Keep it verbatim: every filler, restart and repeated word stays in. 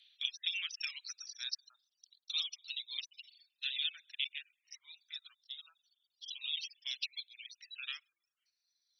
Alceu Marcelo Catafesta, Cláudio Kanigoski, Dayana Krieger, João Pedro Pila, Solange Fátima Gomes Pissarapo,